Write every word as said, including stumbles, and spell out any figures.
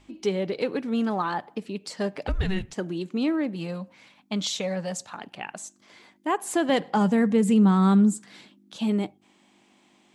did, it would mean a lot if you took a minute to leave me a review and share this podcast. That's so that other busy moms can